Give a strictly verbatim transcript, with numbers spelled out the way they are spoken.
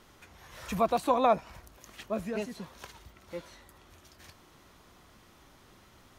Tu vas t'asseoir là, là. Vas-y, assieds-toi.